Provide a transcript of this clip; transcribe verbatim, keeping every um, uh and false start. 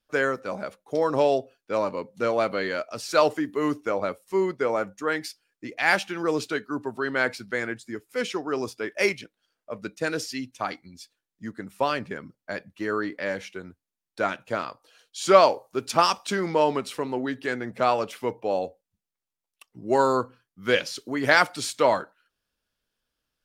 there. They'll have cornhole. They'll have a they'll have a, a selfie booth. They'll have food. They'll have drinks. The Ashton Real Estate Group of RE/MAX Advantage, the official real estate agent of the Tennessee Titans. You can find him at Gary Ashton dot com. So the top two moments from the weekend in college football were this. We have to start